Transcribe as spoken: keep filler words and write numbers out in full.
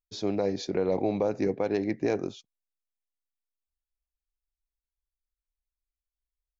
duzu nahi zure lagun bati opari egitea duzu.